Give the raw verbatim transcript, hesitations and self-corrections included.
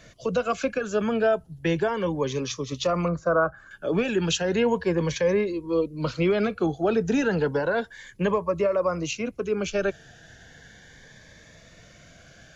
خو دغه فکر زمونږ بیگانه وژل شو چې چا موږ سره ویلې مشاعرې وکړي د مشاعرې مخنیوي نه کوو ولې درې رنګه بیرغ نه به په دې اړه باندې شعر په دې مشاعره